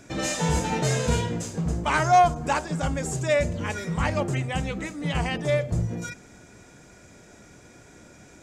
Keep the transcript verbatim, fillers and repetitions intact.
Baruch, that is a mistake, and in my opinion, you give me a headache.